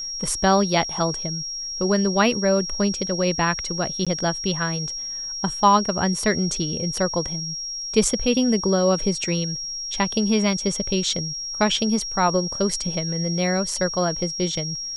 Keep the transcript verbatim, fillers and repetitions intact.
The spell yet held him, but when the white road pointed a way back to what he had left behind, a fog of uncertainty encircled him, dissipating the glow of his dream, checking his anticipation, crushing his problem close to him in the narrow circle of his vision.